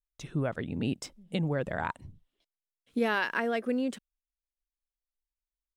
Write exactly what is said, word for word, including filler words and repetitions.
to whoever you meet in where they're at. Yeah, I like when you talk